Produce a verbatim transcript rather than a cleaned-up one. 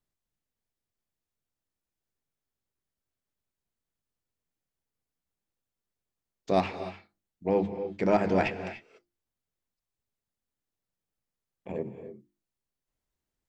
صح. برافو كده، واحد واحد.